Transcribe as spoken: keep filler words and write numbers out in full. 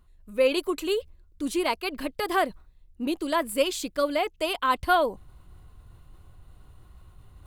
वेडी कुठली, तुझी रॅकेट घट्ट धर. मी तुला जे शिकवलंय ते आठव.